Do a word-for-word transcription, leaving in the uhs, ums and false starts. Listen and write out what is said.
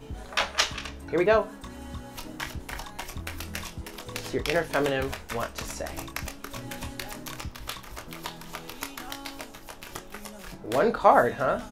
Here we go. What's your inner feminine want to say? One card, huh?